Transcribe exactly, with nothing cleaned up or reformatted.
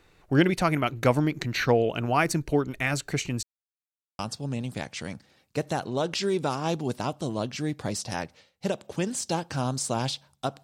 We're going to be talking about government control and why it's important as Christians. Responsible manufacturing. Get that luxury vibe without the luxury price tag. Hit up quince.com slash up.